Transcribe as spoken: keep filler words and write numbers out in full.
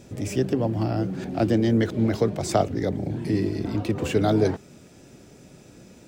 veintisiete vamos a, a tener un mejor pasar, digamos, eh, institucional del